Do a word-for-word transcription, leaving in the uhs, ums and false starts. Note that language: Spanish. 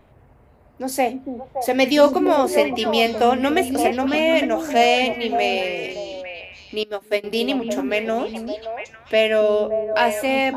No sé, se me dio como sentimiento, no me, o sea, no me enojé, ni me, ni me ofendí, ni mucho menos, pero hace